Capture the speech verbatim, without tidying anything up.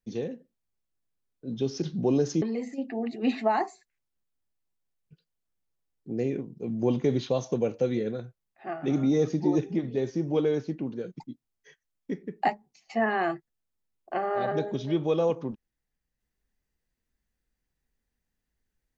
चीज है जो सिर्फ बोलने से बोलने से टूट विश्वास। नहीं, बोल के विश्वास तो बढ़ता भी है ना, लेकिन हाँ ये ऐसी चीज है कि बोल जैसी बोले वैसी टूट जाती है। अच्छा आपने कुछ भी अ, बोला और टूट